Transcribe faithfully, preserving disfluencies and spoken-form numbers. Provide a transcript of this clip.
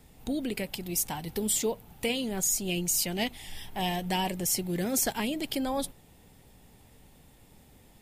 pública aqui do Estado. Então, o senhor tem a ciência, né, uh, da área da segurança, ainda que não